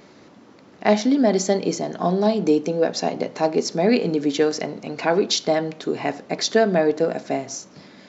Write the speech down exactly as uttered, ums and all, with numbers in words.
Ashley Madison is an online dating website that targets married individuals and encourages them to have extramarital affairs